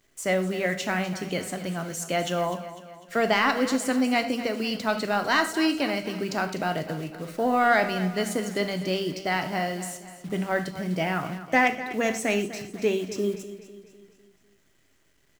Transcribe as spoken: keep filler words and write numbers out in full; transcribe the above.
So we are trying to get something on the schedule for that, which is something I think that we talked about last week, and I think we talked about it the week before. I mean, this has been a date that has been hard to pin down. That website date needs